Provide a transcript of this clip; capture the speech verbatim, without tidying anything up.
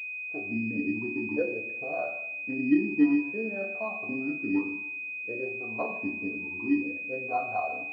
communicating with the various parts and use the thin air possible with the words. It is the most important ingredient in gunpowder.